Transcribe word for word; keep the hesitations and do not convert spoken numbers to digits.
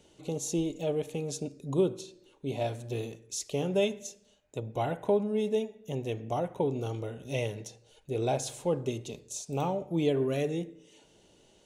You can see everything's good. We have the scan date, the barcode reading, and the barcode number, and the last four digits. Now we are ready